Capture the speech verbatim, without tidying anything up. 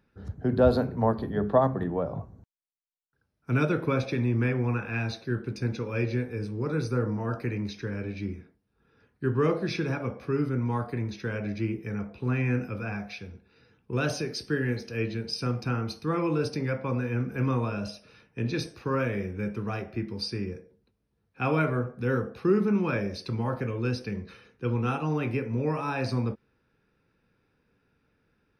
who doesn't market your property well. Another question you may want to ask your potential agent is, what is their marketing strategy? Your broker should have a proven marketing strategy and a plan of action. Less experienced agents sometimes throw a listing up on the M L S and just pray that the right people see it. However, there are proven ways to market a listing that will not only get more eyes on the